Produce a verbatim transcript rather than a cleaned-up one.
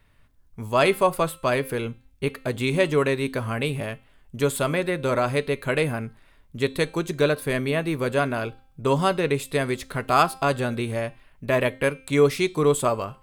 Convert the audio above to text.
Wife of a ਸਪਾਈ film ਇੱਕ ਅਜਿਹੇ ਜੋੜੇ ਦੀ ਕਹਾਣੀ ਹੈ ਜੋ ਸਮੇਂ ਦੇ ਦੌਰਾਹੇ ਤੇ ਖੜ੍ਹੇ ਹਨ, ਜਿੱਥੇ ਕੁਝ ਗ਼ਲਤਫ਼ਹਿਮੀਆਂ ਦੀ ਵਜ੍ਹਾ ਨਾਲ ਦੋਹਾਂ ਦੇ ਰਿਸ਼ਤਿਆਂ ਵਿੱਚ ਖਟਾਸ ਆ ਜਾਂਦੀ ਹੈ। Director ਕੀਯੋਸ਼ੀ Kurosawa